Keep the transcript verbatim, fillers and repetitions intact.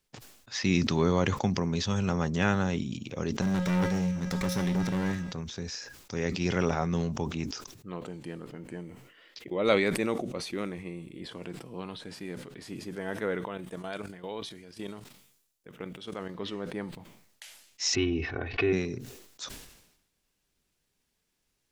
Sí, tuve varios compromisos en la mañana y ahorita en la tarde me toca salir otra vez, entonces estoy aquí relajándome un poquito. No te entiendo, te entiendo. Igual la vida tiene ocupaciones y, y sobre todo no sé si, de- si, si tenga que ver con el tema de los negocios y así, ¿no? De pronto eso también consume tiempo. Sí, sabes que